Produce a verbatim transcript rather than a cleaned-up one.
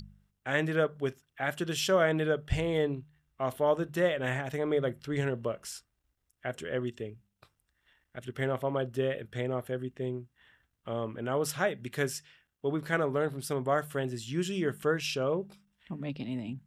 I ended up with, after the show, I ended up paying off all the debt, and I, I think I made like three hundred bucks after everything. After paying off all my debt and paying off everything. Um, and I was hyped because what we've kind of learned from some of our friends is usually your first show. Don't make anything.